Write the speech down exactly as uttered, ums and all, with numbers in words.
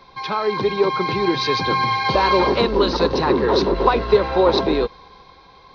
Atari video computer system. Battle endless attackers. Fight their force field.